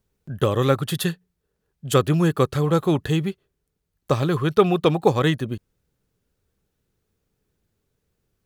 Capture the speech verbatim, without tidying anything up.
ଡର ଲାଗୁଚି ଯେ ଯଦି ମୁଁ ଏ କଥାଗୁଡ଼ାକ ଉଠେଇବି, ତା'ହେଲେ ହୁଏତ ମୁଁ ତମକୁ ହରେଇଦେବି ।